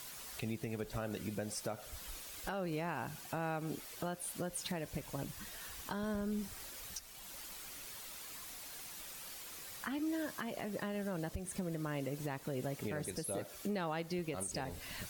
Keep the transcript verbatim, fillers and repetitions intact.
Can you think of a time that you've been stuck? Oh yeah. Um, let's let's try to pick one. Um, I'm not. I, I I don't know. Nothing's coming to mind exactly. Like you for specific. No, I do get I'm stuck. Kidding.